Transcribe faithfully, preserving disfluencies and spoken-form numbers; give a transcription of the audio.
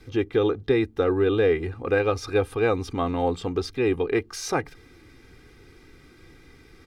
Logical Data Relay och deras referensmanual som beskriver exakt